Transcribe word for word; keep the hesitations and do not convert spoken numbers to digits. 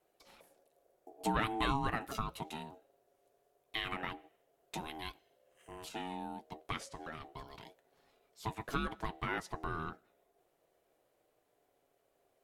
Do I know what I'm called to do? And am I doing it to the best of my ability? So if I could play basketball,